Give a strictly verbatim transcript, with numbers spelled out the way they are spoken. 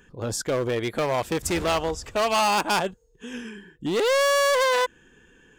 Let's go, baby. Come on. fifteen levels. Come on. Yeah.